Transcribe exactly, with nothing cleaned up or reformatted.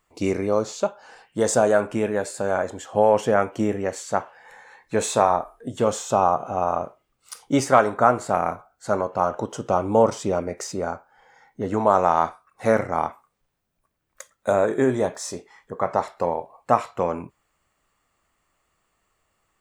kirjoissa, Jesajan kirjassa ja esimerkiksi Hosean kirjassa, jossa, jossa äh, Israelin kansaa sanotaan, kutsutaan morsiameksi ja, ja Jumalaa, Herraa, äh, yljäksi, joka tahtoo, tahtoon